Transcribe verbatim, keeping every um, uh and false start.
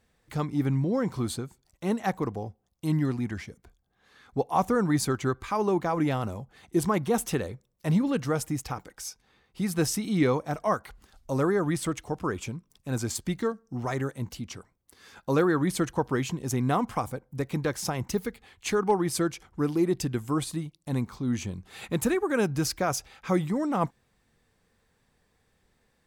Become even more inclusive and equitable in your leadership. Well, author and researcher Paolo Gaudiano is my guest today, and he will address these topics. He's the C E O at ARC, Alaria Research Corporation, and is a speaker, writer, and teacher. Alaria Research Corporation is a nonprofit that conducts scientific, charitable research related to diversity and inclusion. And today we're going to discuss how your nonprofit